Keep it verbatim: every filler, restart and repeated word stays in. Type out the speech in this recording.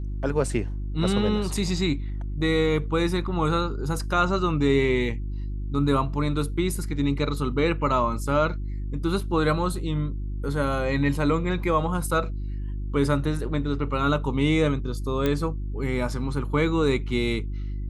algo así, más o Mm, menos. sí, sí, sí. De, puede ser como esas, esas casas donde, donde van poniendo pistas que tienen que resolver para avanzar. Entonces podríamos, im- o sea, en el salón en el que vamos a estar, pues antes, mientras preparan la comida, mientras todo eso, eh, hacemos el juego de que